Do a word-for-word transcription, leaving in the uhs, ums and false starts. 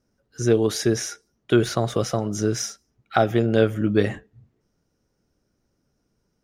zéro six deux cent soixante-dix à Villeneuve-Loubet